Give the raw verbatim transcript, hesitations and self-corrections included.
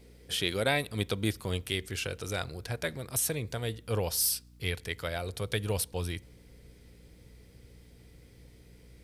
arány, amit a Bitcoin képviselt az elmúlt hetekben, az szerintem egy rossz értékajánlat volt, egy rossz pozíció.